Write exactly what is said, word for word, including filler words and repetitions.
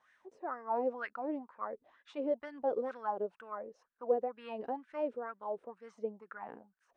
Since her arrival at Gardencourt, she had been but little out of doors, the weather being unfavourable for visiting the grounds.